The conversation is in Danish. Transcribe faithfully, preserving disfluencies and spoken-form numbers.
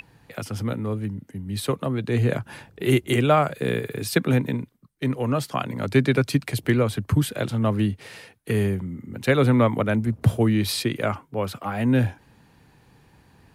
altså simpelthen noget, vi, vi misunder ved det her, eller øh, simpelthen en, en understregning, og det er det, der tit kan spille os et pus, altså når vi, øh, man taler simpelthen om, hvordan vi projicerer vores egne